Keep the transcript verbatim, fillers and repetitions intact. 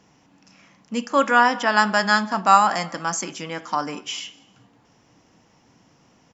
Nicoll Drive Jalan Benaan Kapal and Temasek Junior College